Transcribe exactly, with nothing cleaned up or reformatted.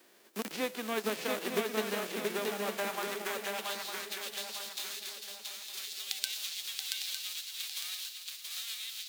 No dia que nós achamos que nós entendemos que vivemos uma terra mais importante,